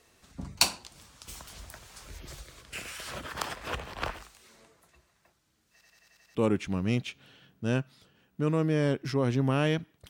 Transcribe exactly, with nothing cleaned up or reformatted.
Ultimamente, né? Meu nome é Jorge Maia,